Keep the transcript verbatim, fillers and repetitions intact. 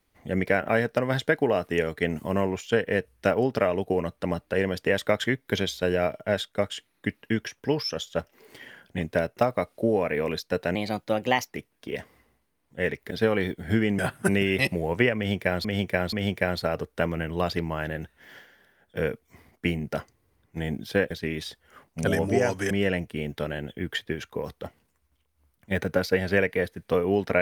ja mikä on aiheuttanut vähän spekulaatioakin, on ollut se, että Ultraa lukuun ottamatta ilmeisesti S kaksikymmentäyksi ja S kaksikymmentäyksi Plusassa, niin tämä takakuori olisi tätä niin sanottua glastickiä. Eli se oli hyvin niin muovia, mihinkään, mihinkään, mihinkään saatu tämmöinen lasimainen ö, pinta. Niin se siis muovia, muovia, mielenkiintoinen yksityiskohta. Että tässä ihan selkeästi toi Ultra